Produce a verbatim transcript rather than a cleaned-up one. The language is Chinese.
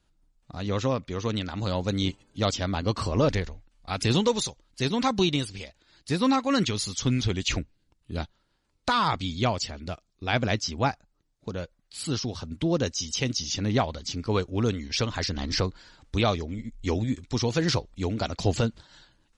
啊，有时候比如说你男朋友问你要钱买个可乐这种啊，这种都不说，这种他不一定是骗，这种他可能就是纯粹的穷，对吧？大笔要钱的，来不来几万或者次数很多的几千几千的要的，请各位无论女生还是男生不要犹豫犹豫，不说分手，勇敢的扣分。